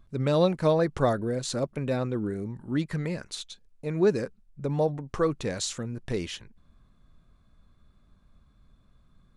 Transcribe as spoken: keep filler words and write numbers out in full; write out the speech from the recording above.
The melancholy progress up and down the room recommenced, and with it the mumbled protests from the patient.